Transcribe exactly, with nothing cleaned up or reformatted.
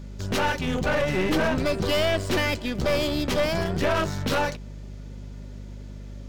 like you, baby. Just like you, baby. Just like